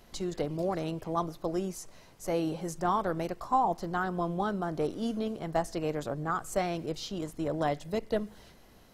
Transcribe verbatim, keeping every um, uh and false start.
Tuesday morning, Columbus police say his daughter made a call to nine one one Monday evening. Investigators are not saying if she is the alleged victim.